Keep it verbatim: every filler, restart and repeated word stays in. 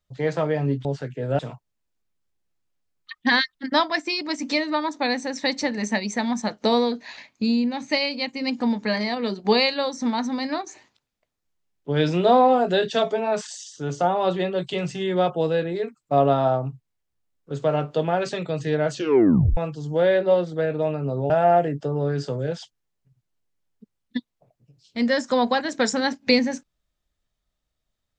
Que eso habían dicho, se queda. Ajá. No, pues sí, pues si quieres vamos para esas fechas, les avisamos a todos y no sé, ya tienen como planeado los vuelos o más o menos. Pues no, de hecho apenas estábamos viendo quién sí iba a poder ir para, pues para tomar eso en consideración, cuántos vuelos, ver dónde nos vamos a dar y todo eso, ¿ves? Entonces, ¿como cuántas personas piensas?